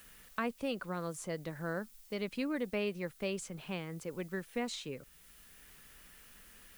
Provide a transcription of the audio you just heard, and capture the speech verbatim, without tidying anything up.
I think, Ronald said to her, that if you were to bathe your face and hands, it would refresh you.